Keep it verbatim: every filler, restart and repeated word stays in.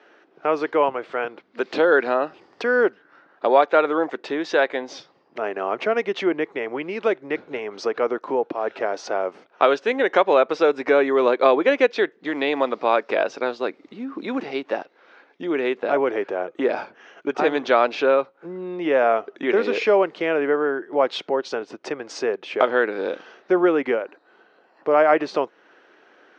How's it going, my friend? The turd, huh? Turd. I walked out of the room for two seconds. I know. I'm trying to get you a nickname. We need, like, nicknames like other cool podcasts have. I was thinking a couple episodes ago, you were like, oh, we got to get your, your name on the podcast. And I was like, you you would hate that. You would hate that. I would hate that. Yeah. The Tim I'm, and John show? Mm, yeah. You'd There's a it. show in Canada. If you've ever watched Sportsnet, it's the Tim and Sid show. I've heard of it. They're really good. But I, I just don't